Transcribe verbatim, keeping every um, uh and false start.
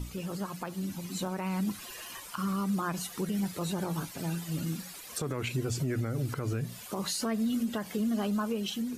v jeho západním obzorem a Mars bude nepozorovatelný. Co další vesmírné úkazy? Posledním takým zajímavějším